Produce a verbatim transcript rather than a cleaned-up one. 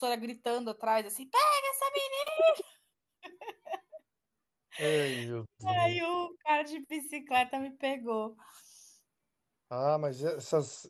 professora gritando atrás, assim, pega essa menina! Ai, meu Deus. Aí o cara de bicicleta me pegou. Ah, mas essas,